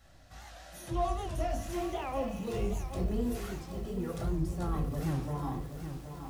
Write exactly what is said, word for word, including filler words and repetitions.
Slow the testing down, please. It means you're taking your own side when you're wrong.